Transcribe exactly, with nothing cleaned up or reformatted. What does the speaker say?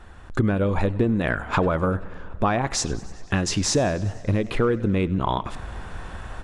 Kumeto had been there, however, by accident, as he said, and had carried the maiden off.